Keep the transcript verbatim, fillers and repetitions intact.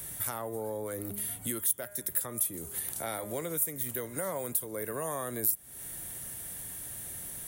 Powell, and you expect it to come to you. Uh, one of the things you don't know until later on is